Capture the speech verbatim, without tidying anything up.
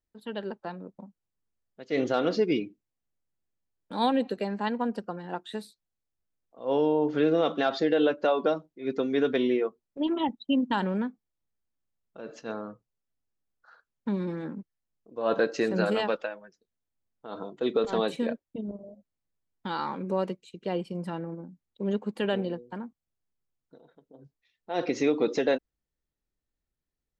सबसे डर लगता है मेरे को। अच्छा, इंसानों से भी? और नहीं तो क्या, इंसान कौन से कम है, राक्षस। ओ, फिर तो तुम्हें अपने आप से ही डर लगता होगा क्योंकि तुम भी तो बिल्ली हो। नहीं, मैं अच्छी इंसान हूँ ना। अच्छा। हम्म। बहुत अच्छे इंसान समझे हो, आप। पता है मुझे। हाँ हाँ, बिल्कुल मैं समझ अच्छी हूँ, गया। अच्छी हूँ। हाँ, बहुत अच्छी प्यारी सी इंसान हूँ मैं। तो मुझे खुद से डर नहीं हम्म। लगता ना। हाँ, किसी को खुद से डर